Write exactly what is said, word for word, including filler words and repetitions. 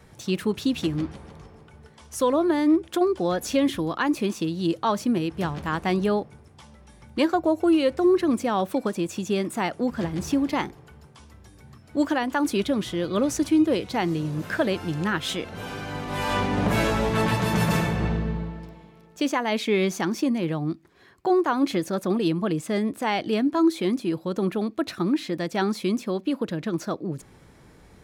提出批评。所罗门中国签署安全协议，奥西美表达担忧。联合国呼吁东正教复活节期间在乌克兰休战。乌克兰当局证实俄罗斯军队占领克雷明纳市。接下来是详细内容。工党指责总理莫里森在联邦选举活动中不诚实地将寻求庇护者政策误。